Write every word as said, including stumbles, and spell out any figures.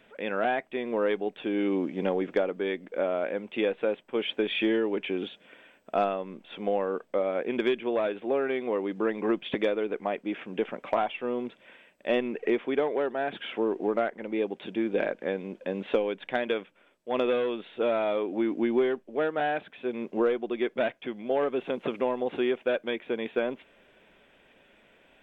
interacting. We're able to, you know, we've got a big uh, M T S S push this year, which is um, some more uh, individualized learning where we bring groups together that might be from different classrooms. And if we don't wear masks, we're, we're not going to be able to do that. And, and so it's kind of one of those, uh, we, we wear, wear masks and we're able to get back to more of a sense of normalcy, if that makes any sense.